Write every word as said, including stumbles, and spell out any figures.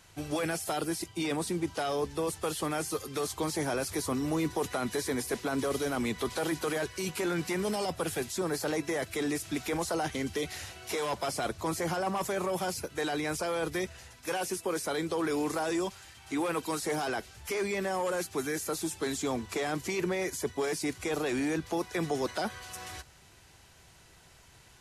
Buenas tardes, y hemos invitado dos personas, dos concejalas que son muy importantes en este plan de ordenamiento territorial y que lo entienden a la perfección. Esa es la idea, que le expliquemos a la gente qué va a pasar. Concejala Mafe Rojas de la Alianza Verde, gracias por estar en W Radio. Y bueno, concejala, ¿qué viene ahora después de esta suspensión? ¿Quedan firme? ¿Se puede decir que revive el P O T en Bogotá?